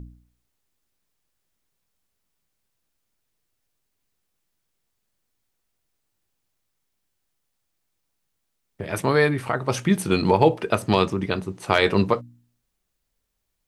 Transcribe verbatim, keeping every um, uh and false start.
Ja, erstmal wäre ja die Frage, was spielst du denn überhaupt erstmal so die ganze Zeit? Und wa-